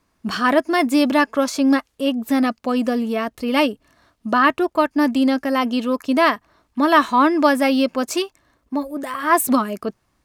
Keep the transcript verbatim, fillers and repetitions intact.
भारतमा जेब्रा क्रसिङमा एकजना पैदल यात्रीलाई बाटो कट्न दिनका लागि रोकिँदा मलाई हर्न बजाइएपछि म उदास भएको।